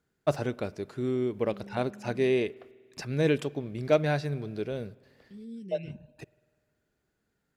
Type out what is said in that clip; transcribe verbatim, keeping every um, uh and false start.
아 다를 것 같아요. 그 뭐랄까 닭 닭의 잡내를 쪼끔 민감해 하시는 분들은 음 일단 네네. 대